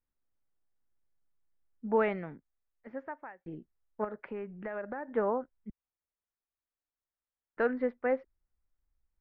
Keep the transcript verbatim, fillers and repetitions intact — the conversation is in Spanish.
Bueno, eso está fácil, porque la verdad yo, entonces pues